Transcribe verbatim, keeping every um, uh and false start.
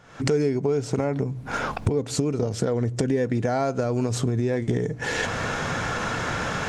Historia que puede sonar un poco absurda, o sea, una historia de pirata, uno asumiría que